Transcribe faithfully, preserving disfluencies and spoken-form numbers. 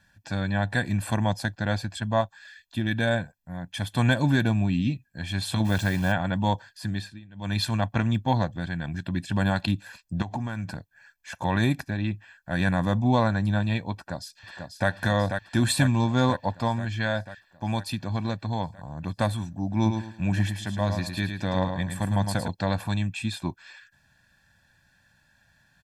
nějaké informace, které si třeba ti lidé často neuvědomují, že jsou veřejné, anebo si myslí, nebo nejsou na první pohled veřejné. Může to být třeba nějaký dokument školy, který je na webu, ale není na něj odkaz. Tak ty už jsi mluvil o tom, že pomocí tohohle toho dotazu v Google můžeš třeba zjistit informace o telefonním číslu.